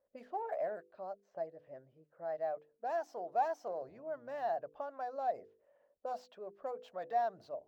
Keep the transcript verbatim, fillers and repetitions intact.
Before Eric caught sight of him, he cried out, "Vassal, vassal, you are mad, upon my life, thus to approach my damsel."